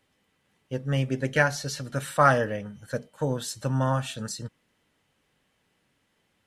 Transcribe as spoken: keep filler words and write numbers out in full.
It may be the gases of the firing that caused the Martians' invasion.